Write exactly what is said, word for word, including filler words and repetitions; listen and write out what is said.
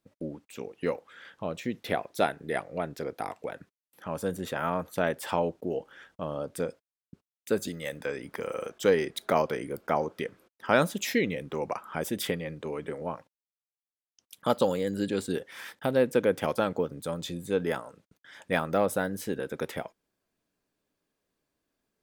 五左右，哦，去挑战两万这个大关，好，甚至想要再超过呃这这几年的一个最高的一个高点，好像是去年多吧，还是前年多，有点忘了。那总而言之，就是他在这个挑战过程中，其实这两两到三次的这个挑